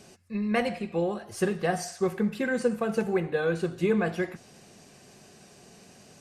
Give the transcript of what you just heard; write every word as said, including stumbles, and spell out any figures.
Many people sit at desks with computers in front of windows with geometric